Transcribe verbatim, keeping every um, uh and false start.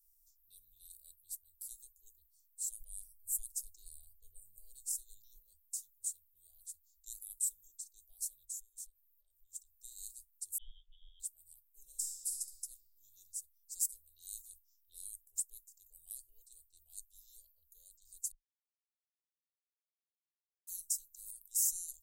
Nemlig, at hvis man kigger på det, så var fakta, det er, at Bavarian Nordic sælger lige under ti procent nye aktier. Det er absolut, det er bare sådan en serviceoplysning. Det er ikke til hvis man har under ti procent kapitaludvidelse, så skal man ikke lave et prospekt. Det går meget hurtigere, det er meget billigere at gøre de her ting. En ting, det er, at vi sidder